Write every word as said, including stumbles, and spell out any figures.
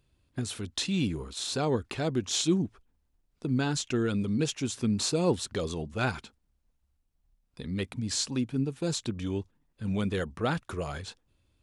As for tea or sour cabbage soup, the master and the mistress themselves guzzle that. They make me sleep in the vestibule, and when their brat cries,